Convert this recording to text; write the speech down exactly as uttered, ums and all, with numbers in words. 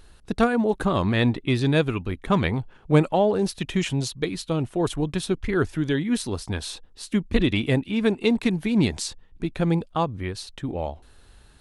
The time will come, and is inevitably coming, when all institutions based on force will disappear through their uselessness, stupidity, and even inconvenience becoming obvious to all.